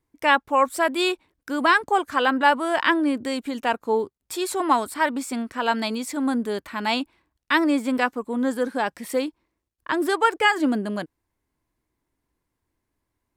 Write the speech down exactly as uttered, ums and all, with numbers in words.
काब फ'र्ब्सआदि गोबां कल खालामब्लाबो आंनि दै फिल्टारखौ थि समाव सार्भिसिं खालामनायनि सोमोन्दो थानाय आंनि जिंगाफोरखौ नोजोर होआखिसै, आं जोबोद गाज्रि मोनदोंमोन!